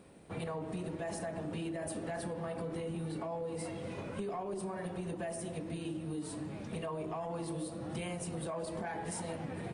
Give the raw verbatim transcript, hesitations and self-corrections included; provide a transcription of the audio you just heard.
you know, be the best I can be. That's what that's what Michael did. He was always he always wanted to be the best he could be. He was, you know, he always was dancing. He was always practicing.